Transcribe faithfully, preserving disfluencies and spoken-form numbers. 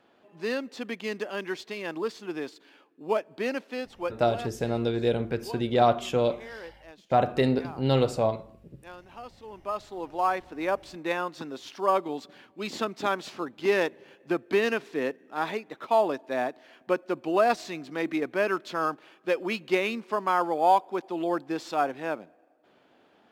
Them to begin to understand, listen to this, what benefits, what cioè stai andando a vedere un pezzo di ghiaccio partendo, non lo so. Now in the hustle and bustle of life, the ups and downs and the struggles, we sometimes forget the benefit, I hate to call it that, but the blessings may be a better term, that we gain from our walk with the Lord this side of heaven.